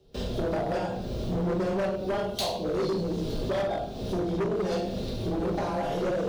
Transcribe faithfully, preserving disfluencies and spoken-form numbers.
คือแบบว่ามันเป็นวันวันสอบเลยได้ยินว่าแบบคุณมีลูกนะคุณน้ำตาไหลเลย